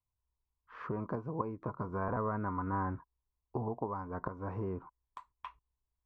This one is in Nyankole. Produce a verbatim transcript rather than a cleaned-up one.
shwenka zowaitu akazaara abaana munaana, ow'okubanza akaza aheeru